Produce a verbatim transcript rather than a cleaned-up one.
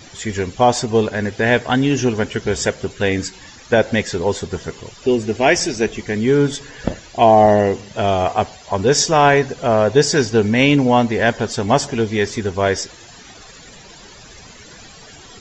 procedure impossible, and if they have unusual ventricular septal planes, that makes it also difficult. Those devices that you can use are uh, up on this slide. Uh, this is the main one, the Amplatzer muscular V I C device.